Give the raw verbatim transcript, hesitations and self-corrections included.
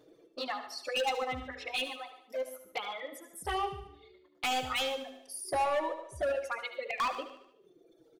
you know, straight at what I'm crocheting, and like this bends and stuff. And I am so, so excited for that.